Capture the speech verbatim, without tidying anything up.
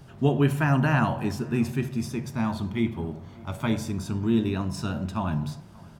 What we've found out is that these fifty-six thousand people are facing some really uncertain times.